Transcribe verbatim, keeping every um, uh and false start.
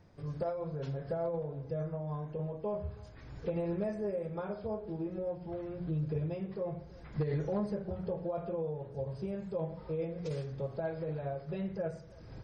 Resultados del mercado interno automotor. En el mes de marzo tuvimos un incremento del once punto cuatro por ciento en el total de las ventas